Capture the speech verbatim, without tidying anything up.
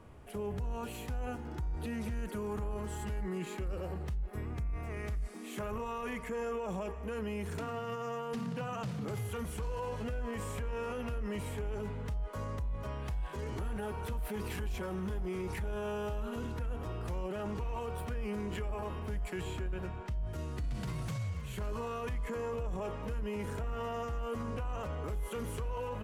تو باشه دیگه درست نمیشه، شبایی که باهات نمیخندم اصلا صبح نمیشه نمیشه. من حتی فکرشم نمیکردم کارم بات به اینجا بکشه، شبایی که باهات نمیخندم اصلا صبح